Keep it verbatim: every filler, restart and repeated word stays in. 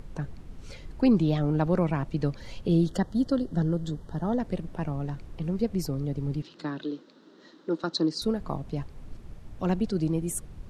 Quindi è un lavoro rapido e i capitoli vanno giù parola per parola e non vi è bisogno di modificarli. Non faccio nessuna copia. Ho l'abitudine di